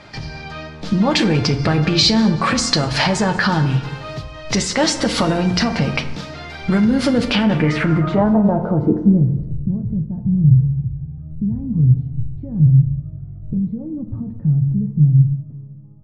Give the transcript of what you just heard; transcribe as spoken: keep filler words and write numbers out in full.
Moderated by Bijan Christoph Hezarkhani. Discussed the following topic. Removal of cannabis from the German narcotics list. What does that mean? Language, German. Enjoy your podcast listening.